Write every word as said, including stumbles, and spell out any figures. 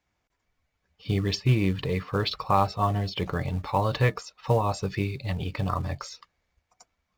He received a first-class honours degree in politics, philosophy and economics.